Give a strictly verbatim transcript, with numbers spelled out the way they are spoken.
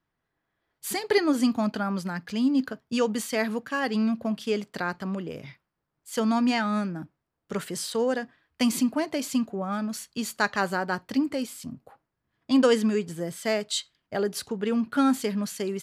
Sempre nos encontramos na clínica e observo o carinho com que ele trata a mulher. Seu nome é Ana, professora, tem cinquenta e cinco anos e está casada há trinta e cinco. Em dois mil e dezessete, ela descobriu um câncer no seio